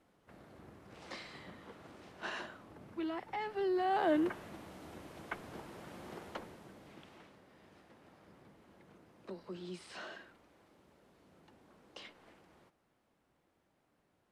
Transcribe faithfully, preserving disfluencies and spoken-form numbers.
Will I ever learn? Boys.